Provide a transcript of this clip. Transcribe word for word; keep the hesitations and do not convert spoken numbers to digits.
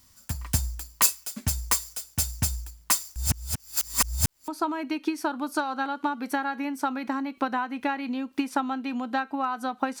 समयदेखि सर्वोच्च अदालतमा विचाराधीन संवैधानिक पदाधिकारी नियुक्ति सम्बन्धी मुद्दाको आज फैसला